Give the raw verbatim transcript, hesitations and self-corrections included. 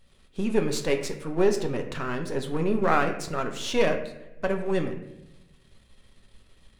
He even mistakes it for wisdom at times, as when he writes not of ships, but of women.